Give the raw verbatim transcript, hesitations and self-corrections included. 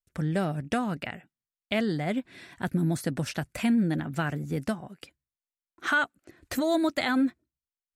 på lördagar. Eller att man måste borsta tänderna varje dag. Ha, två mot en.